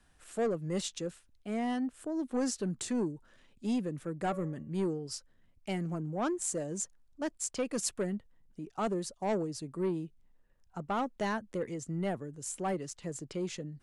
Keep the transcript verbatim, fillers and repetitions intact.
full of mischief and full of wisdom too, even for government mules. And when one says, "Let's take a sprint," the others always agree. About that there is never the slightest hesitation.